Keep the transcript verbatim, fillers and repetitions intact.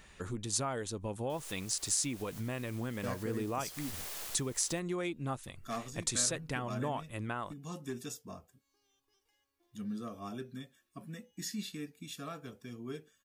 or who desires above all things to see what men and women are really like, to extenuate nothing, and to set down naught and malice. बहुत दिलचस्प बात है जो मिर्जा गालिब ने अपने इसी शेर की शरह करते हुए